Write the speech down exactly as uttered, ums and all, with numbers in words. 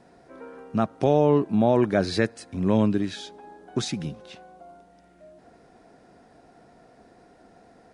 na Pall Mall Gazette, em Londres, o seguinte: